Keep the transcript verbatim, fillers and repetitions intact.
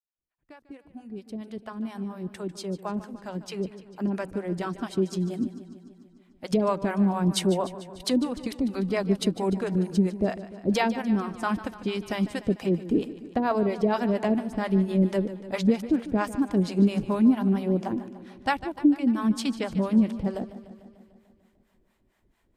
Kapir Kungi change Tanya no Choche, Quantum Chill, and Abature Johnson Shijin. A Java Karmo and Cho, Chidu Chicken Jagachico good, a Jagana, Sart of Jets and Chutakati, Tower a Jaga Adam Salini, a gesture Plasma of Jigni, Honia and Mayoda. Tata Kungi non Chicha Honia teller.